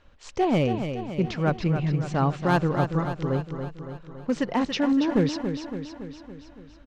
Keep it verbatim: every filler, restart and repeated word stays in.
Stay, interrupting himself rather abruptly. Was it at your mother's?